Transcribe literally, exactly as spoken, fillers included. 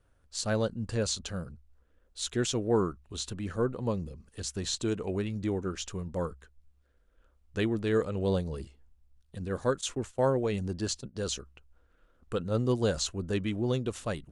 silent and taciturn. Scarce a word was to be heard among them as they stood awaiting the orders to embark. They were there unwillingly, and their hearts were far away in the distant desert, but none the less would they be willing to fight